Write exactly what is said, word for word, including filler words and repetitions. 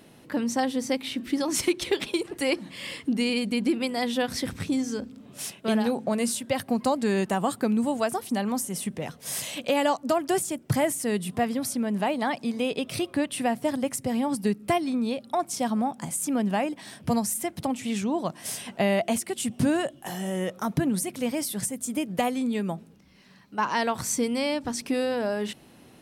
Comme ça, je sais que je suis plus en sécurité des, des déménageurs surprises. Voilà. Et nous, on est super contents de t'avoir comme nouveau voisin. Finalement, c'est super. Et alors, dans le dossier de presse du pavillon Simone Weil, hein, il est écrit que tu vas faire l'expérience de t'aligner entièrement à Simone Weil pendant soixante-dix-huit jours. Euh, est-ce que tu peux euh, un peu nous éclairer sur cette idée d'alignement ? Bah, alors, c'est né parce que... Euh, je...